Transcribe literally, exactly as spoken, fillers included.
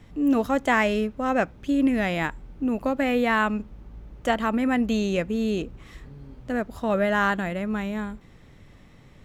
หนูเข้าใจว่าแบบพี่เหนื่อยอ่ะหนูก็พยายามจะทำให้มันดีอ่ะพี่แต่แบบขอเวลาหน่อยได้ไหมอ่ะ